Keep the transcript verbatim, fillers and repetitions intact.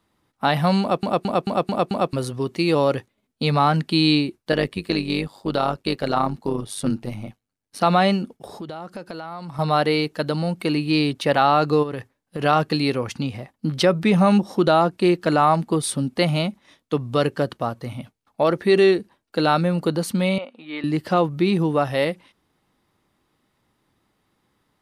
آئے ہم اپنا مضبوطی اور ایمان کی ترقی کے لیے خدا کے کلام کو سنتے ہیں۔ سامعین، خدا کا کلام ہمارے قدموں کے لیے چراغ اور راہ کے لیے روشنی ہے۔ جب بھی ہم خدا کے کلام کو سنتے ہیں تو برکت پاتے ہیں، اور پھر کلام مقدس میں یہ لکھا بھی ہوا ہے